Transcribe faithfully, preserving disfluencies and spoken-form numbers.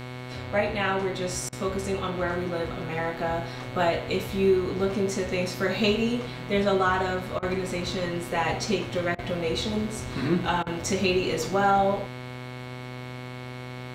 Right now we're just focusing on where we live, America, but if you look into things for Haiti, there's a lot of organizations that take direct donations mm-hmm. um, to Haiti as well.